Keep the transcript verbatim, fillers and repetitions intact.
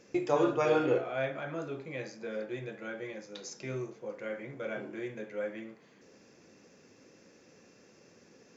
the, the, I'm I'm not looking as the doing the driving as a skill for driving, but I'm doing the driving